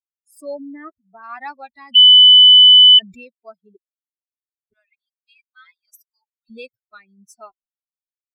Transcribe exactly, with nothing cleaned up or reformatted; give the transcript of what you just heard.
सोमनाथ बाह्रवटा मध्ये पहिलो र ऋग्वेदमा यसको उल्लेख पाइन्छ।